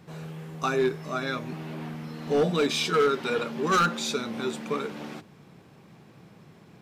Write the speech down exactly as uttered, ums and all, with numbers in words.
I, I am only sure that it works and has put